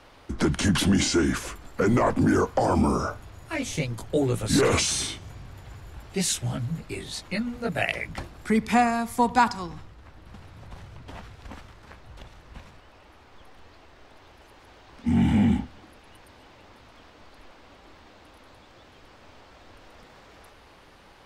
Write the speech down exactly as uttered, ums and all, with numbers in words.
That keeps me safe, and not mere armor. I think all of us... Yes! This one is in the bag. Prepare for battle. Mm-hmm.